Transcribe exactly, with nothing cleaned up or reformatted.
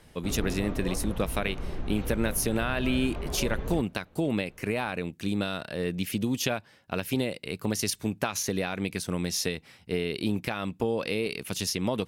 Vicepresidente dell'Istituto Affari Internazionali, ci racconta come creare un clima eh, di fiducia. Alla fine è come se spuntasse le armi che sono messe eh, in campo e facesse in modo